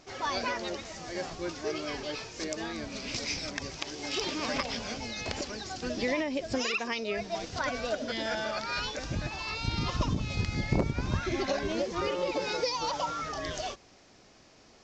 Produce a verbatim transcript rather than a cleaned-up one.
I guess Wood's one of my wife's family, and then kind of gets You're gonna hit somebody behind you. Yeah.